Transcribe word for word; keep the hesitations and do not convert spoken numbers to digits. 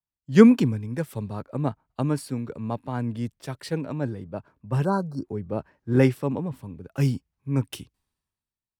ꯌꯨꯝꯒꯤ ꯃꯅꯤꯡꯗ ꯐꯝꯕꯥꯛ ꯑꯃ ꯑꯃꯁꯨꯡ ꯃꯄꯥꯟꯒꯤ ꯆꯥꯛꯁꯪ ꯑꯃ ꯂꯩꯕ ꯚꯔꯥꯒꯤ ꯑꯣꯏꯕ ꯂꯩꯐꯝ ꯑꯃ ꯐꯪꯕꯗ ꯑꯩ ꯉꯛꯈꯤ꯫